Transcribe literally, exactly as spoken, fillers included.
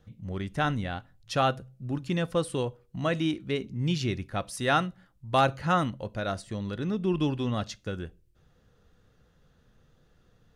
Moritanya, Çad, Burkina Faso, Mali ve Nijer'i kapsayan Barkhane operasyonlarını durdurduğunu açıkladı.